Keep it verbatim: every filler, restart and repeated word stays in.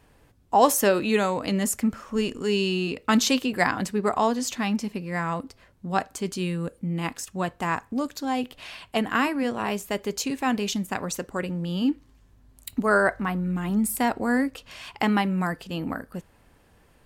also, you know, in this completely on shaky ground, we were all just trying to figure out what to do next, what that looked like. And I realized that the two foundations that were supporting me were my mindset work and my marketing work.